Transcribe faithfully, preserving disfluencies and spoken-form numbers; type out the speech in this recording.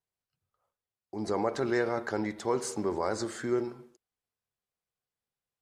Unser Mathelehrer kann die tollsten Beweise führen.